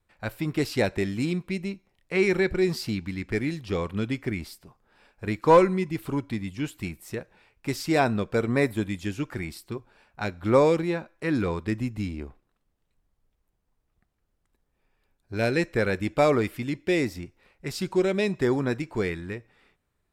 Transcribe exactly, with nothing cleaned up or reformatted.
affinché siate limpidi e irreprensibili per il giorno di Cristo, ricolmi di frutti di giustizia che si hanno per mezzo di Gesù Cristo a gloria e lode di Dio. La lettera di Paolo ai Filippesi è sicuramente una di quelle